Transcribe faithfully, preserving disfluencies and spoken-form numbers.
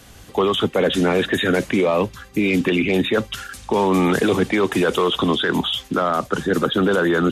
protocolos operacionales que se han activado y de inteligencia con el objetivo que ya todos conocemos, la preservación de la vida.